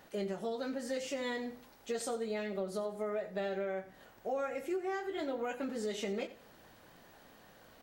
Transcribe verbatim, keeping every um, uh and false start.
into holding position, just so the yarn goes over it better. Or if you have it in the working position, make